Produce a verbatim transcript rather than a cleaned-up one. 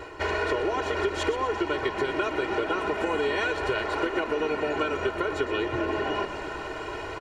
So Washington scores to make it ten nothing, but not before the Aztecs pick up a little momentum defensively.